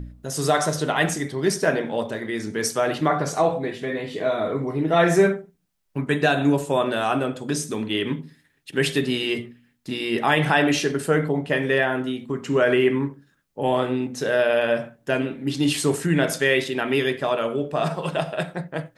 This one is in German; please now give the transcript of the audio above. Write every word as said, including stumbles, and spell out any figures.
dass du sagst, dass du der einzige Tourist an dem Ort da gewesen bist, weil ich mag das auch nicht, wenn ich äh, irgendwo hinreise und bin dann nur von äh, anderen Touristen umgeben. Ich möchte die, die einheimische Bevölkerung kennenlernen, die Kultur erleben und äh, dann mich nicht so fühlen, als wäre ich in Amerika oder Europa oder